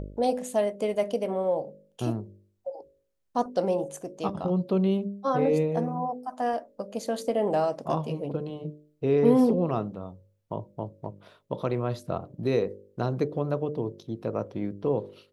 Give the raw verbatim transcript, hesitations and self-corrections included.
メイクされてるだけでもう結構ん。パッと目につくっていあ、うか、本当にあ、あの人、あえの方、お化粧してるんだとかあ、っていうふう本に。当にえー、そううん。なんだ。あ、あ、あ、わかりました。で、なんでこんなことを聞いたかというと、